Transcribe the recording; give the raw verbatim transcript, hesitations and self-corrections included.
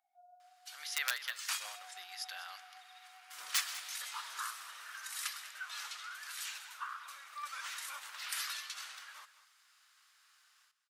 Let me see if I can throw one of these down.